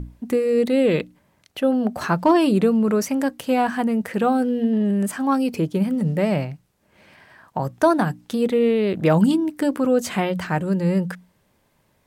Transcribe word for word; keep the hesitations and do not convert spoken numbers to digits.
들을 좀 과거의 이름으로 생각해야 하는 그런 상황이 되긴 했는데 어떤 악기를 명인급으로 잘 다루는